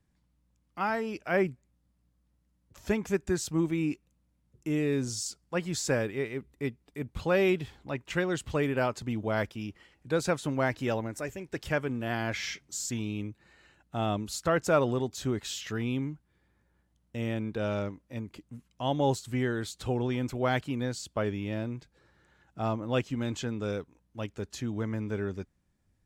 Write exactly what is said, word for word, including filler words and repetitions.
I I think that this movie is, like you said, it it it played, like trailers played it out to be wacky. It does have some wacky elements. I think the Kevin Nash scene um, starts out a little too extreme, and uh, and almost veers totally into wackiness by the end. Um, and like you mentioned, the like the two women that are the